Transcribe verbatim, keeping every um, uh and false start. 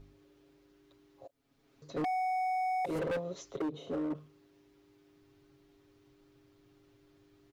первого встречного.